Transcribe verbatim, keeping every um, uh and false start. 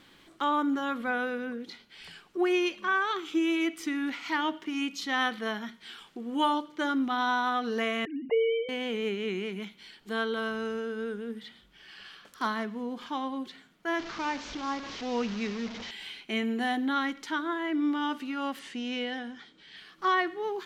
On the road, we are here to help each other walk the mile and bear the load. I will hold the Christ light for you in the night time of your fear. I will